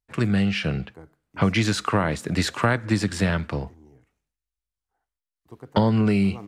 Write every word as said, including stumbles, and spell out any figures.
mentioned how Jesus Christ described this example. Only